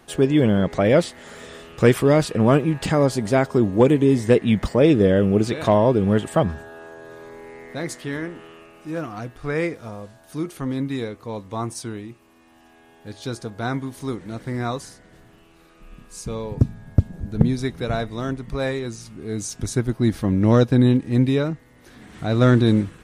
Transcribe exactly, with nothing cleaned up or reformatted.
with you and are going to play us, play for us. And why don't you tell us exactly what it is that you play there and what is it yeah. called and where's it from? Thanks, Kieran. You know, I play a flute from India called Bansuri. It's just a bamboo flute, nothing else. So the music that I've learned to play is, is specifically from northern in India. I learned in